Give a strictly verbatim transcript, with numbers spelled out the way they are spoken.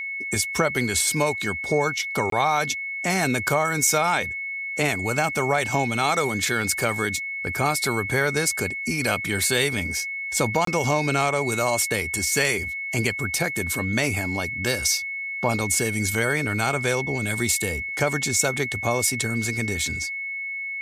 is prepping to smoke your porch, garage, and the car inside. And without the right home and auto insurance coverage, the cost to repair this could eat up your savings. So bundle home and auto with Allstate to save and get protected from mayhem like this. Bundled savings vary and are not available in every state. Coverage is subject to policy terms and conditions.